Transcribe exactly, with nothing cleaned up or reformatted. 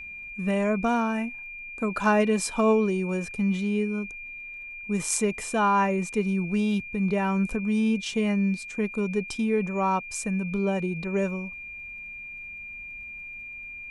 Thereby Cocytus wholly was congealed. With six eyes did he weep, and down three chins trickled the teardrops and the bloody drivel.